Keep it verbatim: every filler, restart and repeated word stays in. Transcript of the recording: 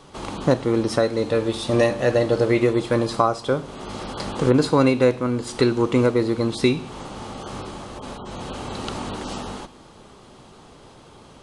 that we will decide later which, and then at the end of the video, which one is faster. The Windows Phone eight point one is still booting up, as you can see.